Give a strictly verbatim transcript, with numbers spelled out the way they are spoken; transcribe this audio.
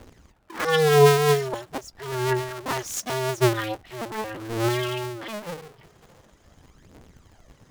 This pillow, this is my pillow.